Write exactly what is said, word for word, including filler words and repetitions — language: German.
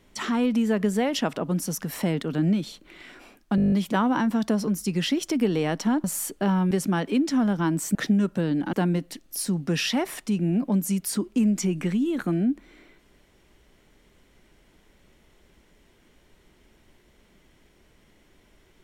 Teil dieser Gesellschaft, ob uns das gefällt oder nicht. Und ich glaube einfach, dass uns die Geschichte gelehrt hat, dass äh, wir es mal Intoleranzen knüppeln, damit zu beschäftigen und sie zu integrieren,